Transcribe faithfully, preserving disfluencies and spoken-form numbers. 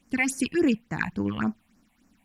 Stressi yrittää tulla.